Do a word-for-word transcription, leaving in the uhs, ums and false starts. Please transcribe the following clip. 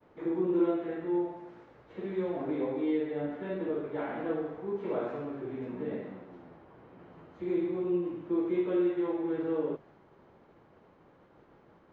그분들한테도 체류형 우리 여기에 대한 트렌드가 그게 아니라고 그렇게 말씀을 드리는데 지금 이분 그 기획관리지역에서